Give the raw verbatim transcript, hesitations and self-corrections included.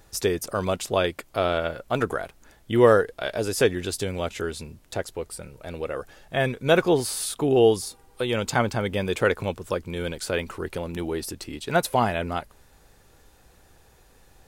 states are much like uh, undergrad. You are, as I said, you're just doing lectures and textbooks and, and whatever. And medical schools, you know, time and time again, they try to come up with like new and exciting curriculum, new ways to teach. And that's fine. I'm not